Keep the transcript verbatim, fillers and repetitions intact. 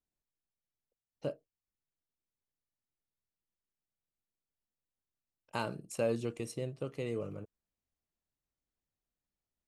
Sa- Ah, ¿sabes yo qué siento? Que de igual manera